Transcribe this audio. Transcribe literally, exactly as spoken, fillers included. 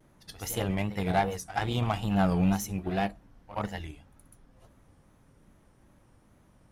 especialmente graves, había imaginado una singular ordalía.